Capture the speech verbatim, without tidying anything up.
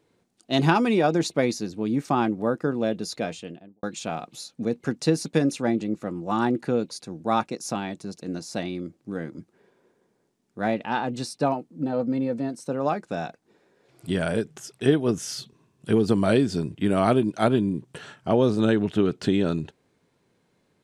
In how many other spaces will you find worker-led discussion and workshops with participants ranging from line cooks to rocket scientists in the same room? Right? I just don't know of many events that are like that. Yeah, it's it was it was amazing. You know, I didn't I didn't I wasn't able to attend